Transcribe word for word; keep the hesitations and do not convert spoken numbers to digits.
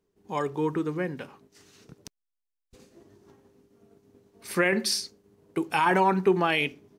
or go to the vendor. Friends, to add on to my